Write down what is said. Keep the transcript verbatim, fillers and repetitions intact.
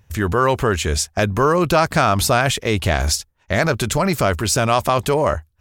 your Burrow purchase at burrow.com slash ACAST and up to twenty-five percent off outdoor.